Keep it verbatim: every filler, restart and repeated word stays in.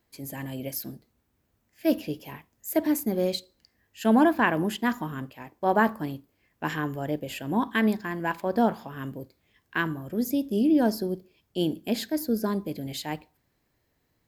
چین زنایی رسوند. فکری کرد. سپس نوشت شما را فراموش نخواهم کرد. باور کنید و همواره به شما عمیقاً وفادار خواهم بود. اما روزی دیر یا زود این عشق سوزان بدون شک